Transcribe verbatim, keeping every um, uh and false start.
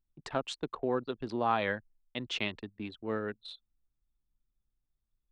he touched the chords of his lyre and chanted these words.